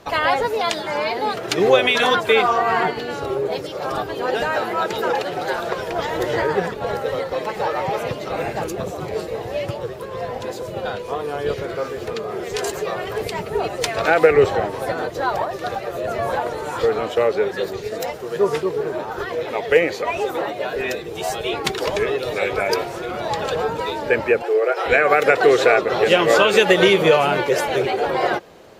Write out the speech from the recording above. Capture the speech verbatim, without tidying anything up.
Casa mi alleno. Due minuti. Ah, Berlusconi. Poi non so se... Dove, dove, dove? No, pensa. Distinto. Sì, dai, dai. Tempiatura. Lei guarda tu, sai perché... C'è un sosia di Livio anche.